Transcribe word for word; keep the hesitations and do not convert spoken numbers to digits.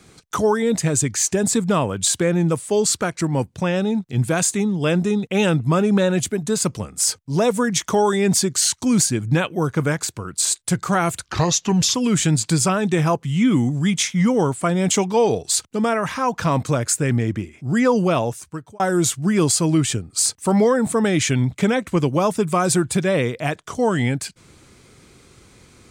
Corient has extensive knowledge spanning the full spectrum of planning, investing, lending, and money management disciplines. Leverage Corient's exclusive network of experts to craft custom solutions designed to help you reach your financial goals, no matter how complex they may be. Real wealth requires real solutions. For more information, connect with a wealth advisor today at Corient.